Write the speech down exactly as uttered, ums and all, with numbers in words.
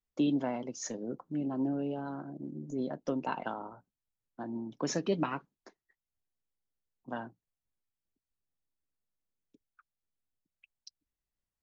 tin về lịch sử cũng như là nơi uh, gì đã tồn tại ở uh, Côn Sơn Kiết Bạc. Và